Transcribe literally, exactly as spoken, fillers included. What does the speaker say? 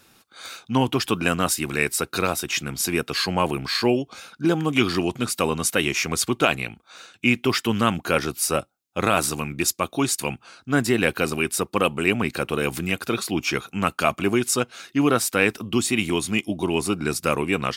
Но то, что для нас является красочным светошумовым шоу, для многих животных стало настоящим испытанием. И то, что нам кажется разовым беспокойством, на деле оказывается проблемой, которая в некоторых случаях накапливается и вырастает до серьезной угрозы для здоровья наших